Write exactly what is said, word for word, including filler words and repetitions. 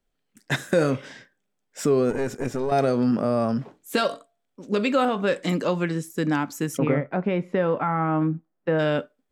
So it's it's a lot of them. Um, so let me go over and over the synopsis here. Okay, okay so um, the